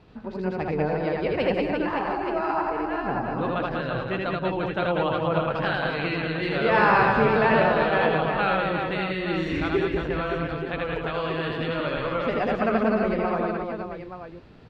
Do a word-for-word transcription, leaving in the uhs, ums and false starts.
Pues se nos ha quedado ya vieja y así no va a hacer nada. No pasa nada, usted tampoco está como la semana pasada. Ya, sí, claro, claro. Usted, a mí se va a sacar esta olla de señora. La semana pasada me llamaba yo.